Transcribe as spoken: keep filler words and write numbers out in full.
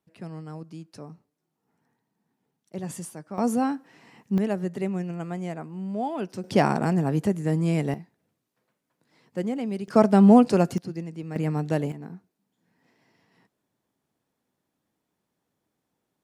che non ha udito. E la stessa cosa noi la vedremo in una maniera molto chiara nella vita di Daniele. Daniele mi ricorda molto l'attitudine di Maria Maddalena.